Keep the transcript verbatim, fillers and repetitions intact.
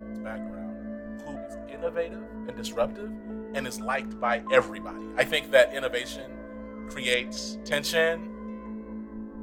background who is innovative and disruptive and is liked by everybody. I think that innovation creates tension